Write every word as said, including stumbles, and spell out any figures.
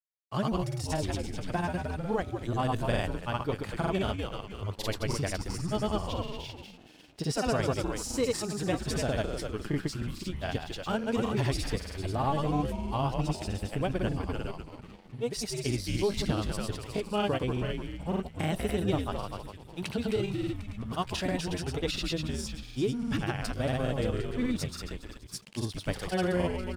I want to tell you about a great live event I've got coming up on the twenty-seventh of March. To celebrate six hundred episodes of Recruiting Future, I'm going to be hosting a live artist webinar. This is your chance to pick my brain on everything in life, including market trends and predictions, the impact of M and A on recruiting, skills-based hiring,